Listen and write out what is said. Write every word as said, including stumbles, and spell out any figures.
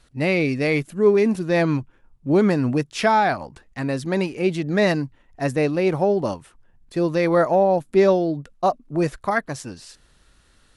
Nay, they threw into them women with child, and as many aged men as they laid hold of, till they were all filled up with carcasses.